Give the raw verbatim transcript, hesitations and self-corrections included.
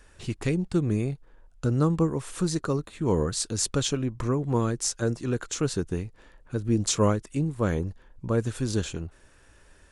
He came to me a number of physical cures, especially bromides and electricity, had been tried in vain by the physician.